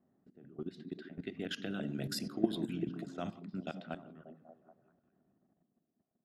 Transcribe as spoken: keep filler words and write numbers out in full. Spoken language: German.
Es ist der größte Getränkehersteller in Mexiko sowie im gesamten Lateinamerika.